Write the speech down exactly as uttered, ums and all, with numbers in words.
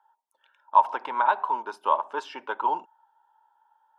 Auf der Gemarkung des Dorfes steht der Grund